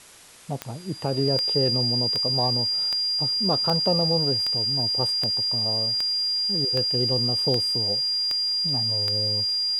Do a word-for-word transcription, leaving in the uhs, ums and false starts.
なんかイタリア系のものとか、まああの、パまあ簡単なものですと、まあパスタとか入れていろんなソースを、あの